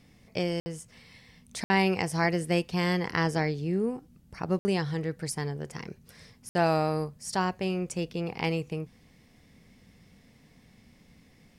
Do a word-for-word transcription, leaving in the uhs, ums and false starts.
is trying as hard as they can, as are you, probably one hundred percent of the time. So stopping, taking anything.